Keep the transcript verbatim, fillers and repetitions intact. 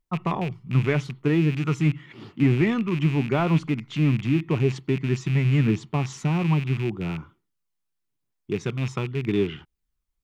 Natal. No verso três, ele diz assim: e vendo, divulgaram os que lhe tinham dito a respeito desse menino. Eles passaram a divulgar. E essa é a mensagem da igreja.